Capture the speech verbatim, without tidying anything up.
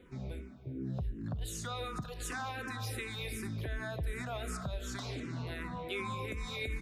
Що втрачати всі секрети, розкажи мені.